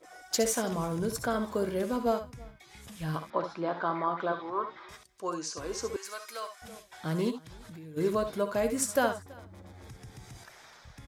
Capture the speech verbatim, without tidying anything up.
चे सांबाळूनच काम कर रे बाबा. ह्या असल्या कामाक लागून पयसोय सुबेज वतलो आनी वेळूय वतलो काय दिसता.